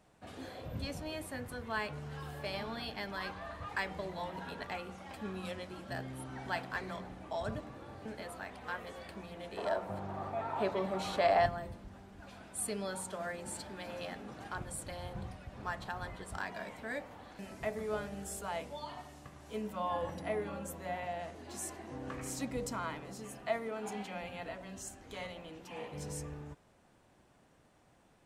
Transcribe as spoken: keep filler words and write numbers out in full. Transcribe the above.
It gives me a sense of like family and like I belong in a community that's like I'm not odd. It's like I'm in a community of people who share like similar stories to me and understand my challenges I go through. Everyone's like involved, everyone's there, just it's just a good time. It's just everyone's enjoying it, everyone's getting into it. It's just